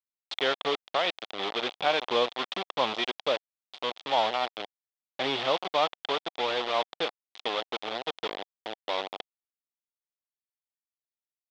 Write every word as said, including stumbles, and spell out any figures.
Scarecrow tried to move, but his padded gloves were too clumsy to clutch, so small and accurate, and he held the box toward the boy while Pip selected one of the pillows and followed.